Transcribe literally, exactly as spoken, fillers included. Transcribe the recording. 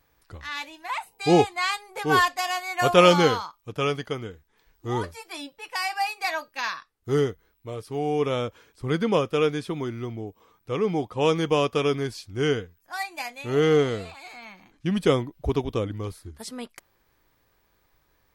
か。ありましてなんでも当たらねえの。当たらねえ当たらねえかね。うん、もうちょっといっぺん買えばいいんだろうか。うんまあそらそれでも当たらねえ人もいるのも誰も買わねば当たらねえしね。そういんだね。うんゆみちゃん買ったことあります？私も一回